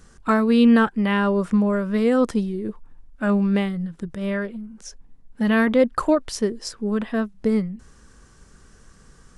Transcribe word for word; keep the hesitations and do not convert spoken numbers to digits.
Are we not now of more avail to you, O men of the Bearings, than our dead corpses would have been?